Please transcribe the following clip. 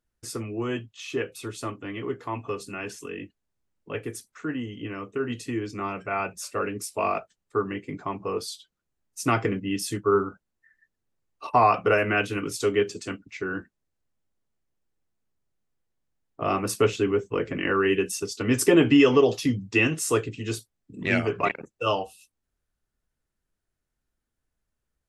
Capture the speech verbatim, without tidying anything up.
some wood chips or something, it would compost nicely. Like it's pretty, you know, thirty-two is not a bad starting spot for making compost. It's not going to be super hot, but I imagine it would still get to temperature. Um, especially with like an aerated system. It's going to be a little too dense, like if you just leave yeah, it by yeah. itself.